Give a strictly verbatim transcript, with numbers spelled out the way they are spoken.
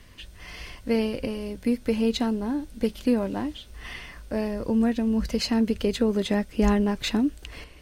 Ve e, büyük bir heyecanla bekliyorlar. E, umarım muhteşem bir gece olacak yarın akşam.